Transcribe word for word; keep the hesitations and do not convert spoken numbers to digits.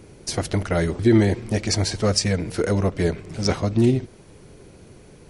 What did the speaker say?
w tym kraju. Wiemy, jakie są sytuacje w Europie Zachodniej.